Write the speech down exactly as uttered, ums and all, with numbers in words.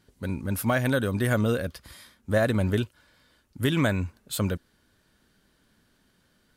Men, men for mig handler det om det her med, at hvad er det, man vil? Vil man, som der